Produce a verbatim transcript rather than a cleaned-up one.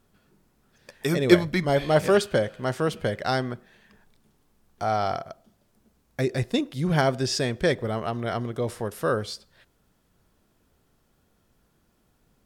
It, anyway, it would be my, my yeah. first pick. My first pick. I'm. Uh, I I think you have the same pick, but I'm I'm gonna I'm gonna go for it first.